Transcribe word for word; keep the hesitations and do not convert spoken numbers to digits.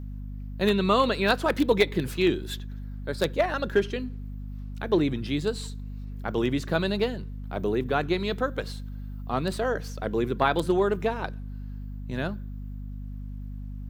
And in the moment, you know, that's why people get confused. It's like, yeah, I'm a Christian. I believe in Jesus. I believe he's coming again. I believe God gave me a purpose on this earth. I believe the Bible's the Word of God, you know?